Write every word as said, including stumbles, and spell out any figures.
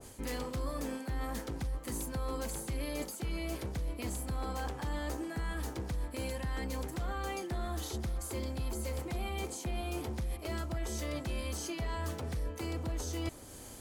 Луна, ты снова в сети, я снова одна, и ранил твой нож сильней всех мечей. Я больше ничья, ты больше...